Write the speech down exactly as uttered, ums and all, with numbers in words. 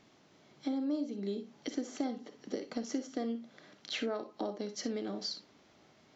And amazingly, it's a scent that consistent throughout all their terminals.